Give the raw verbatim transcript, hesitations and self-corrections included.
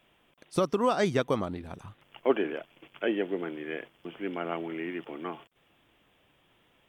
ဆိုတော့သူတို့ကအဲ့ရက်ကွက်မှာနေတာလားဟုတ်တယ်ဗျအဲ့ရက်ကွက်မှာနေတဲ့မွတ်စလင်မာလာဝင်လေးတွေပေါ့နော်